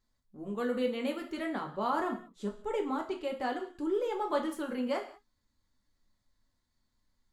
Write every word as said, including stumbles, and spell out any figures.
உங்களுடைய நினைவுத்திறன் அபாரம். எப்படி மாத்தி கேட்டாலும் துல்லியமா பதில் சொல்றீங்க.